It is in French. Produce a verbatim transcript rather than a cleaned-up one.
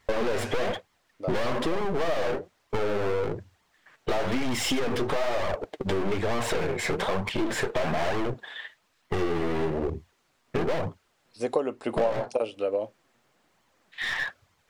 On espère. Donc, voilà. Euh, la vie ici, en tout cas, de migrants, c'est tranquille, c'est pas mal. Et, et bon. C'est quoi le plus gros avantage de là-bas?